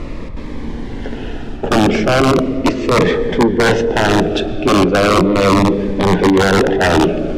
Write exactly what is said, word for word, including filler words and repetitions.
Cynllon uthr rhywbeth plant ganddo mewn angheuol rhai.